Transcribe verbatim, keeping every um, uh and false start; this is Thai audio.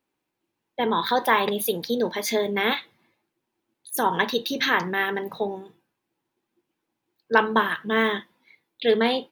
แต่หมอเข้าใจในสิ่งที่หนูเผชิญนะ สอง อาทิตย์ที่ผ่านมามันคง ลำบากมาก หรือไม่